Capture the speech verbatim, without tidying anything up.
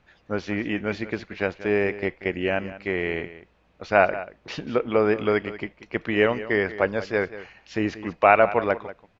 No sé si, y no sé si que escuchaste que querían que, o sea, lo, lo de, lo de que, que- que pidieron que España se, se disculpara por la, co-